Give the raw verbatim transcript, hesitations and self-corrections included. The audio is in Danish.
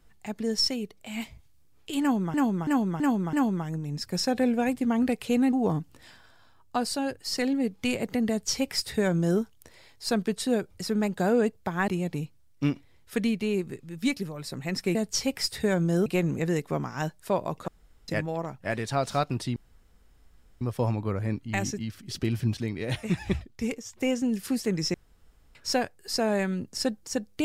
er blevet set af enormt mange, enormt, enormt, enormt, enormt mange mennesker. Så er der rigtig mange, der kender ur. Og så selve det, at den der tekst hører med, som betyder, altså man gør jo ikke bare det og det. Mm. Fordi det er virkelig voldsomt. Han skal der tekst høre med igennem, jeg ved ikke hvor meget, for at komme til ja, morder. Ja, det tager tretten timer for ham at gå derhen i, altså, i, i spilfilmslængde. Ja. det, det er sådan fuldstændig sikkert. Så, så, øhm, så, så det